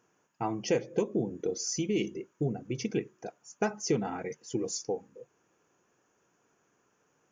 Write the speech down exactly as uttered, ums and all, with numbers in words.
A un certo punto si vede una bicicletta stazionare sullo sfondo.